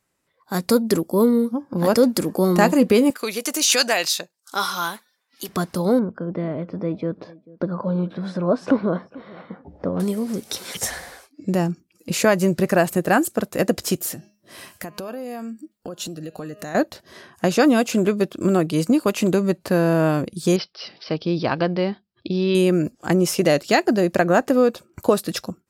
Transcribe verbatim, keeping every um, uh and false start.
а тот другому, вот. а тот другому. Так репейник уедет еще дальше. Ага. И потом, когда это дойдет до какого-нибудь взрослого, то он его выкинет. Да. Еще один прекрасный транспорт — это птицы, которые очень далеко летают. А еще они очень любят, многие из них очень любят э, есть всякие ягоды. И они съедают ягоду и проглатывают косточку.